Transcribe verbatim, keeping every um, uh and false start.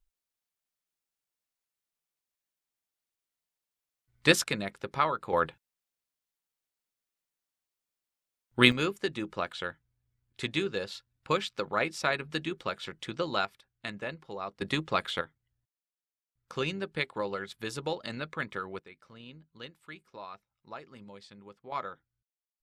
Disconnect the power cord. Remove the duplexer. To do this, push the right side of the duplexer to the left and then pull out the duplexer. Clean the pick rollers visible in the printer with a clean, lint-free cloth lightly moistened with water.